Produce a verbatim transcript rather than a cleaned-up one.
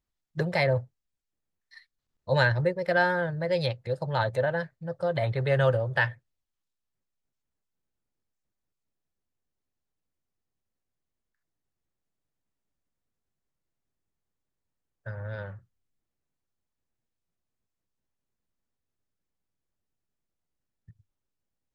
Đúng cây luôn. Ủa mà không biết mấy cái đó, mấy cái nhạc kiểu không lời kiểu đó đó nó có đàn trên piano được không ta? À,